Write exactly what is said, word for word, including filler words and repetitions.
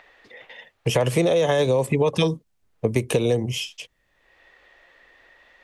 مش عارفين اي حاجة، هو في بطل ما بيتكلمش.